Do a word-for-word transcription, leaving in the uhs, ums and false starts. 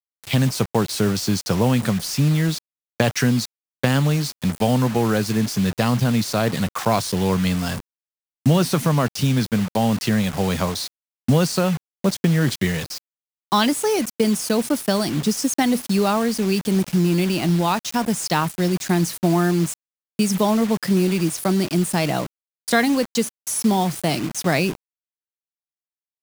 tenant support services to low-income seniors, veterans, families, and vulnerable residents in the downtown east side and across the lower mainland. Melissa from our team has been volunteering at Holy House. Melissa, what's been your experience? Honestly, it's been so fulfilling just to spend a few hours a week in the community and watch how the staff really transforms these vulnerable communities from the inside out, starting with just small things, right?